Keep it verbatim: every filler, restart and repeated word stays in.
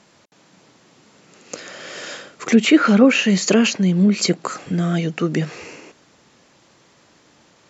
включи хороший страшный мультик на ютубе